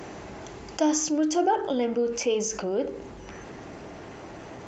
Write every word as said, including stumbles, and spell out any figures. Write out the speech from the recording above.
Does Murtabak Lembu taste good?